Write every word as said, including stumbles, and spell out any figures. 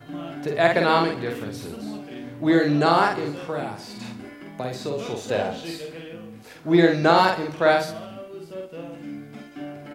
to economic differences. We are not impressed by social status. We are not impressed